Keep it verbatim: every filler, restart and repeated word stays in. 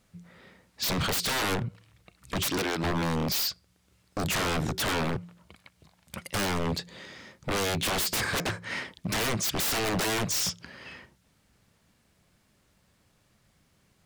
Simchas Torah, which literally means the joy of the Torah, and we just dance, we sing and dance,